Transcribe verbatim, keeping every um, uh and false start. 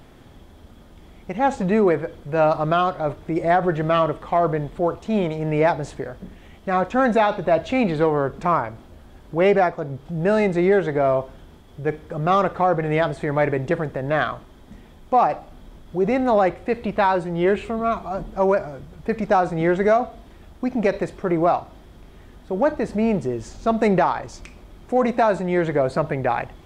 It has to do with the amount of the average amount of carbon fourteen in the atmosphere. Now, it turns out that that changes over time. Way back like millions of years ago, the amount of carbon in the atmosphere might have been different than now. But within the like fifty thousand years from now, uh, fifty thousand years ago, we can get this pretty well. So what this means is something dies. forty thousand years ago, something died.